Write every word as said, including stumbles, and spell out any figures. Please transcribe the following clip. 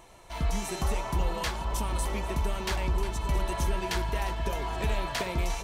Use a dick blower, trying to speak the done language. What the drilly with that though? It ain't banging.